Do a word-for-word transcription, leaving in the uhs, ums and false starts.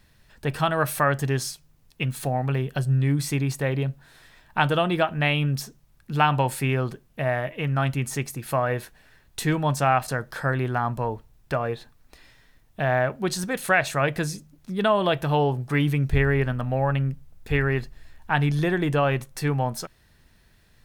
They kind of referred to this informally as New City Stadium, and it only got named Lambeau Field uh, in nineteen sixty-five, two months after Curly Lambeau died, uh, which is a bit fresh, right? Because, you know, like the whole grieving period and the mourning period, and he literally died two months.